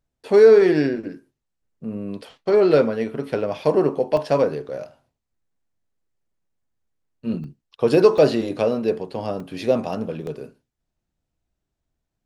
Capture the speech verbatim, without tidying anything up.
토요일, 음, 토요일 날 만약에 그렇게 하려면 하루를 꼬박 잡아야 될 거야. 음, 거제도까지 가는데 보통 한 두 시간 반 걸리거든.